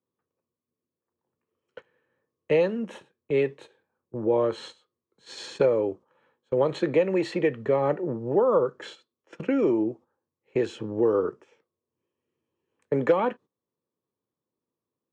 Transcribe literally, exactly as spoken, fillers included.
And it was so. So once again, we see that God works through his word. And God